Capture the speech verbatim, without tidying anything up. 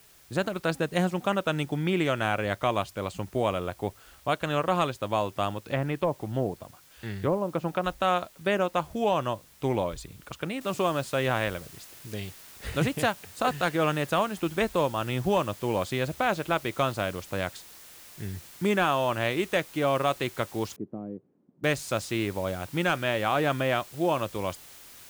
Se tarkoittaa sitä, että eihän sun kannata niin kuin miljonääriä kalastella sun puolelle, kun vaikka niillä on rahallista valtaa, mutta eihän niitä ole kuin muutama. Mm. Jolloin sun kannattaa vedota huonotuloisiin, koska niitä on Suomessa ihan helvetistä. Niin. No sit sä saattaakin olla niin, että sä onnistut vetoamaan niin huonotuloisiin ja sä pääset läpi kansanedustajaksi. Mm. Minä oon, hei, itekin on ratikkakuski tai vessasiivoja, että minä menen ja ajan meidän huonotulosta.